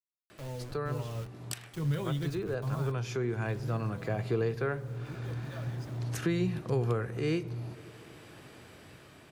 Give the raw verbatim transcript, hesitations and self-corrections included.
Storms. To do that, I'm going to show you how it's done on a calculator. three over eight